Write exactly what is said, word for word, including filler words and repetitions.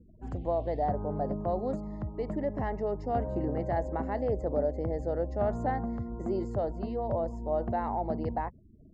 واقع در گنبد کاووس به طول پنجاه و چهار کیلومتر از محل اعتبارات هزار و چهارصد زیرسازی و آسفالت و آماده بخش